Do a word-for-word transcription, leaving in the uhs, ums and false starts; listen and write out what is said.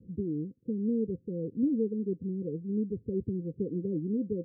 be for me to say, no, you're going to get tomatoes. You need to say things a certain way. You need to